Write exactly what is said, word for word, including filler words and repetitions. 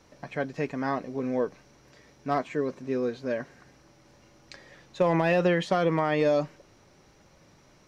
I tried to take them out and it wouldn't work. Not sure what the deal is there. So on my other side of my uh,